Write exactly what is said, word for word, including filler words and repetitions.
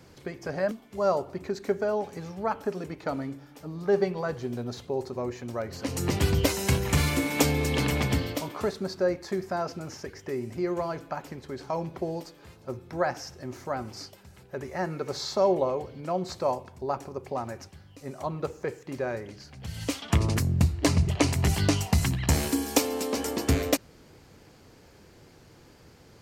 Speak to him? Well, because Cavill is rapidly becoming a living legend in the sport of ocean racing. On Christmas Day two thousand sixteen, he arrived back into his home port of Brest in France at the end of a solo, non-stop lap of the planet in under fifty days.